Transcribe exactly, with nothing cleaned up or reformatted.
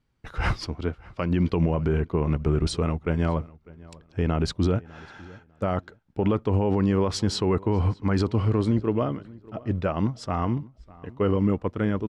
jako já samozřejmě fandím tomu, aby jako nebyli Rusové na Ukrajině, ale je jiná diskuze, tak podle toho oni vlastně jsou jako, mají za to hrozný problémy. A i Dan sám jako je velmi opatrný na to,